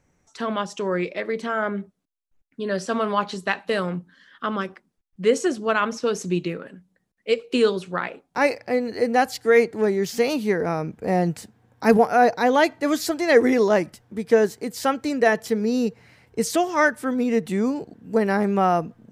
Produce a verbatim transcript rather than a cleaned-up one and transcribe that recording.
tell my story. Every time, you know, someone watches that film, I'm like, this is what I'm supposed to be doing. It feels right. I and, and that's great what you're saying here. Um, and I want I, I like there was something I really liked, because it's something that to me it's so hard for me to do when I'm uh,